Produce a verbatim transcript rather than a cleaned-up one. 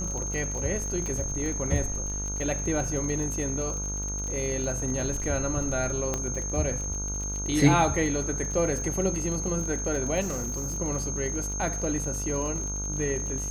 ¿Por qué? Por esto, y que se active con esto. Que la activación vienen siendo eh, las señales que van a mandar los detectores. Y, sí. Ah, ok, los detectores. ¿Qué fue lo que hicimos con los detectores? Bueno, entonces como nuestro proyecto es actualización de, del